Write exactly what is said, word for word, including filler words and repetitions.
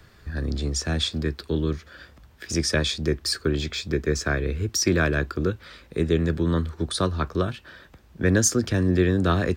hani cinsel şiddet olur, fiziksel şiddet, psikolojik şiddet vesaire hepsiyle alakalı ellerinde bulunan hukuksal haklar ve nasıl kendilerini daha